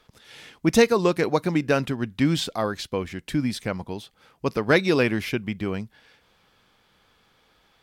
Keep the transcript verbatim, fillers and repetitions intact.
We take a look at what can be done to reduce our exposure to these chemicals, what the regulators should be doing,